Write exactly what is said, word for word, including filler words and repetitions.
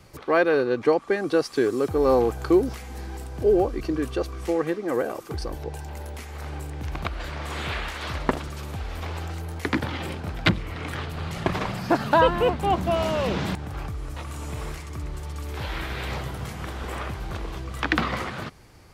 right at a drop-in just to look a little cool, or you can do it just before hitting a rail, for example.